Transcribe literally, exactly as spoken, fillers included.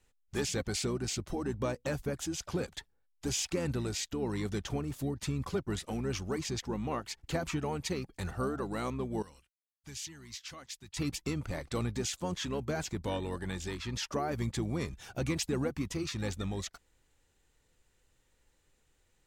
This episode is supported by F X's Clipped, the scandalous story of the twenty fourteen Clippers owner's racist remarks captured on tape and heard around the world. The series charts the tape's impact on a dysfunctional basketball organization striving to win against their reputation as the most